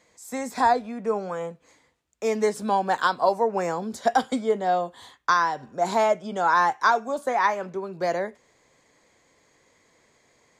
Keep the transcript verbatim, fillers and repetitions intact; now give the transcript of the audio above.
sis, how you doing? In this moment, I'm overwhelmed. you know, I had, you know, I, I will say I am doing better.